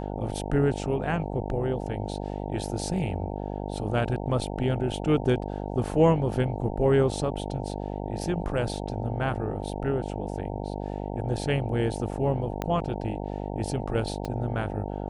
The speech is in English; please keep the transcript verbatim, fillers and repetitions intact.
of spiritual and corporeal things is the same, so that it must be understood that the form of incorporeal substance is impressed in the matter of spiritual things, in the same way as the form of quantity is impressed in the matter